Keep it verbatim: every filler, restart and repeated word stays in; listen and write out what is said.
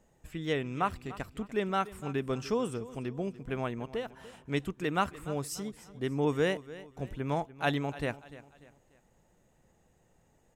affilié à une marque, car toutes les marques font des bonnes choses, font des bons compléments alimentaires, mais toutes les marques font aussi des mauvais compléments alimentaires.